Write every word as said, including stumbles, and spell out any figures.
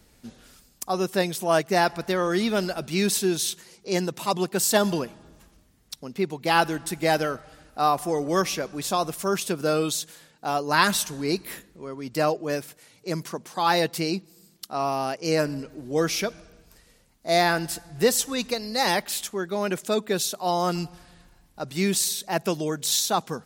other things like that. But there are even abuses in the public assembly when people gathered together uh, for worship. We saw the first of those uh, last week, where we dealt with impropriety uh, in worship. And this week and next, we're going to focus on abuse at the Lord's Supper.